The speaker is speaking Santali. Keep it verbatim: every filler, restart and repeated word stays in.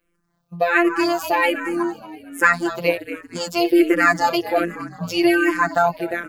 ᱵᱟᱨᱜᱮᱞ ᱥᱟᱭ ᱯᱩᱱ ᱥᱟᱹᱦᱤᱛ ᱨᱮ ᱤᱡᱮᱵᱷᱤᱛ ᱨᱟᱡᱽᱟᱹᱨᱤ ᱠᱷᱚᱱ ᱡᱤᱨᱟᱹᱣᱮ ᱦᱟᱛᱟᱣ ᱠᱮᱫᱟ᱾